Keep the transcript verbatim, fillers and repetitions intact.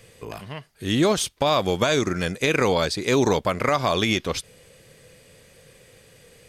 Mm-hmm. Jos Paavo Väyrynen eroaisi Euroopan rahaliitosta,